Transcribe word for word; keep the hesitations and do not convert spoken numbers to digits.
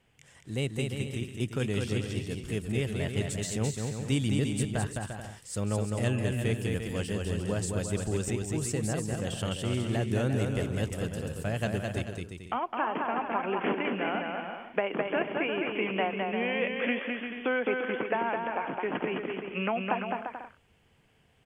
L'intégrité écologique est de prévenir la réduction des limites du parc. Selon elle, le fait que le projet de loi soit déposé au Sénat pourrait changer la donne et permettre de le faire adopter. En passant par le Sénat, ben, ben ça, c'est une avenue plus sûre et plus stable parce que c'est non partant.